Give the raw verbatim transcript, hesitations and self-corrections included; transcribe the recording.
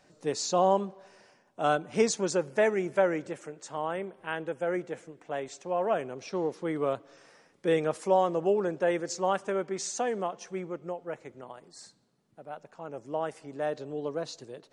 this psalm. Um, his was a very, very different time and a very different place to our own. I'm sure if we were being a fly on the wall in David's life, there would be so much we would not recognise about the kind of life he led and all the rest of it.